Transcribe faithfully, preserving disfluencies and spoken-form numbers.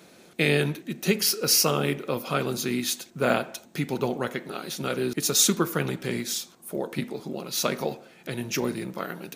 And it takes a side of Highlands East that people don't recognize, and that is it's a super friendly pace for people who want to cycle and enjoy the environment.